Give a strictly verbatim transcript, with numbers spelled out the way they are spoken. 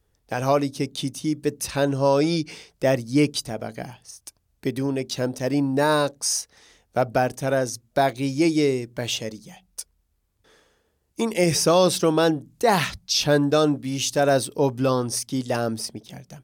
در حالی که کیتی به تنهایی در یک طبقه است، بدون کمترین نقص و برتر از بقیه بشریت. این احساس رو من ده چندان بیشتر از اوبلانسکی لمس می کردم.